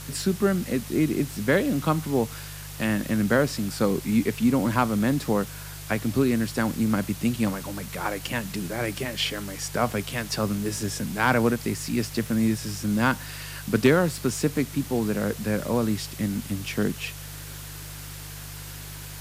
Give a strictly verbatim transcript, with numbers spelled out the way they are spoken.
It's super, it, it, it's very uncomfortable and, and embarrassing. So you, if you don't have a mentor, I completely understand what you might be thinking. I'm like, oh my God, I can't do that. I can't share my stuff. I can't tell them this, this, and that. Or what if they see us differently, this, this, and that? But there are specific people that are, that, or at least in, in church,